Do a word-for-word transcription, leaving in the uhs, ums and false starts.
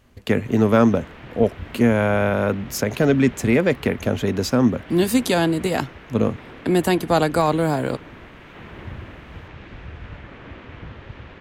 veckor i november. Och eh, sen kan det bli tre veckor kanske i december. Nu fick jag en idé. Vadå? Med tanke på alla galor här. Och...